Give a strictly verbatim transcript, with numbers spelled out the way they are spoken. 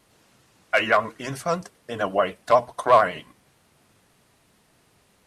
A young infant in a white top crying.